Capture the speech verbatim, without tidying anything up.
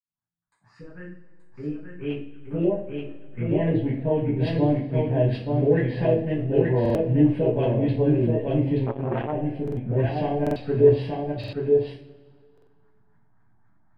Again, as we've told you this month, we've had more excitement over new football, new football, anything more science for this, science for this, science for this.